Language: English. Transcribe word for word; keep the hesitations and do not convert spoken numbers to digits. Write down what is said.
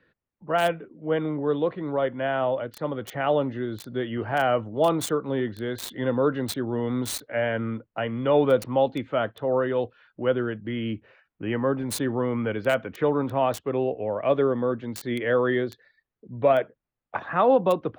Brad, when we're looking right now at some of the challenges that you have, one certainly exists in emergency rooms, and I know that's multifactorial, whether it be the emergency room that is at the Children's Hospital or other emergency areas. But how about the